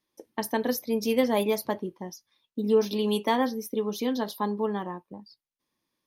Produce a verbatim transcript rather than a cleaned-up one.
Estan restringides a illes petites, i llurs limitades distribucions els fan vulnerables.